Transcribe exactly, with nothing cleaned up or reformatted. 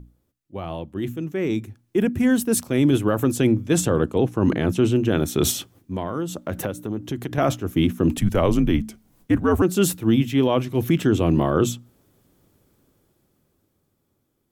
While brief and vague, it appears this claim is referencing this article from Answers in Genesis, Mars, A Testament to Catastrophe from two thousand eight. It references three geological features on Mars: